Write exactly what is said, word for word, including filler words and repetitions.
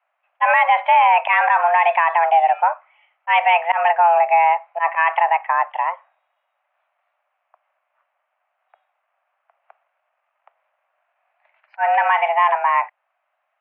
நம்ம just camera முன்னாடி காட்ட வேண்டியது இருக்கும். நான் இப்போ எக்ஸாம்பிளுக்கு உங்களுக்கு நான் காட்டுறதை காட்டுறேன். ஸோ இந்த மாதிரி தான் நம்ம